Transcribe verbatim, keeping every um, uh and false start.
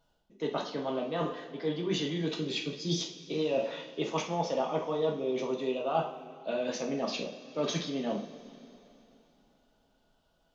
C'était particulièrement de la merde et quand il dit: «Oui, j'ai lu le truc de Supoptique et heu et franchement, ça a l'air incroyable, heu, j'aurais dû aller là-bas», heu, ça m'énerve, tu vois? C'est un truc qui m'énerve.